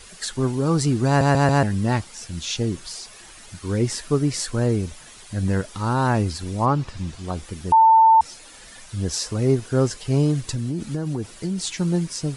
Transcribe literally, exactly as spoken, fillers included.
were rosy red, their necks and shapes gracefully swayed, and their eyes wantoned like the and the slave girls came to meet them with instruments of